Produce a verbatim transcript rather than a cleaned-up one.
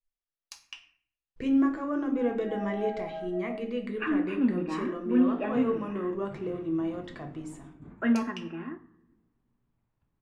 Piny ma kawuono biro bedo maliet ahinya gi digri pradek gauchiel omiyo wakwayo mondo urwak lewni mayot kabisa. Hola Camila.